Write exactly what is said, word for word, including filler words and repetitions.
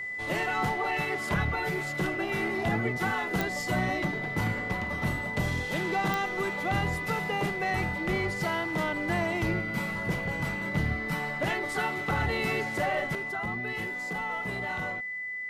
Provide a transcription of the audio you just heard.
It always happens to me every time the same. In God we trust, but they make me sign my name. Then somebody said it's all been sorted out.